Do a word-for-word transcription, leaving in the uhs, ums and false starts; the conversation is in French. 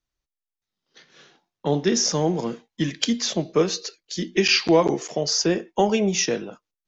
En décembre, il quitte son poste qui échoit au Français Henri Michel.